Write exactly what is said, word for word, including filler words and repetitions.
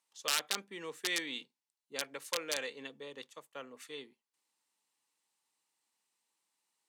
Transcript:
so a tampi no feewi yarde follere ina ɓeyda coftal no feewi